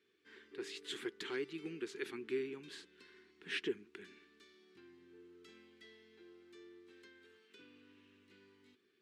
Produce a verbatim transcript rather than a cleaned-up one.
dass ich zur Verteidigung des Evangeliums bestimmt bin.